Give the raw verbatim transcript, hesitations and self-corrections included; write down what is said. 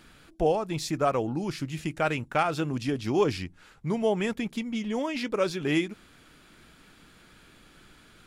podem se dar ao luxo de ficar em casa no dia de hoje, no momento em que milhões de brasileiros